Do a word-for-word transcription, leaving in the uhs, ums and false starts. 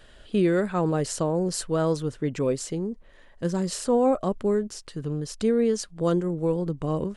Hear how my song swells with rejoicing as I soar upwards to the mysterious wonder world above.